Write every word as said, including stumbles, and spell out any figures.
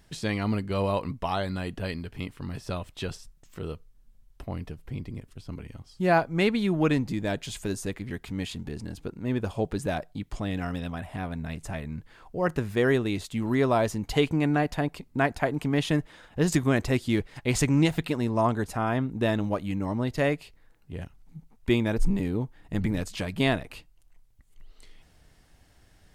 You're saying I'm going to go out and buy a Night Titan to paint for myself just for the point of painting it for somebody else. Yeah, maybe you wouldn't do that just for the sake of your commission business, but maybe the hope is that you play an army that might have a Night Titan, or at the very least, you realize in taking a Night Titan, Night Titan commission, this is going to take you a significantly longer time than what you normally take. Yeah. Being that it's new and being that it's gigantic.